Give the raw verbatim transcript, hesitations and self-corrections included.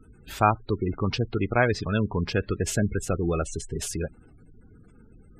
il fatto che il concetto di privacy non è un concetto che è sempre stato uguale a se stessi.